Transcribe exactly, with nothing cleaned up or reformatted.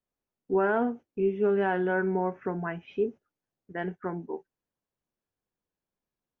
Well, usually I learn more from my sheep than from books.